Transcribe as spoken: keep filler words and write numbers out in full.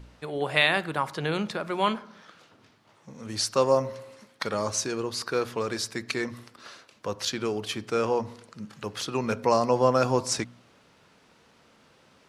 All here, good afternoon to everyone. Výstava krásy evropské floristiky patří do určitého dopředu neplánovaného cyklu.